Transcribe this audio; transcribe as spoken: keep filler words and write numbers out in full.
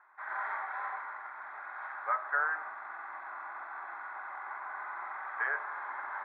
Left turn. Hit.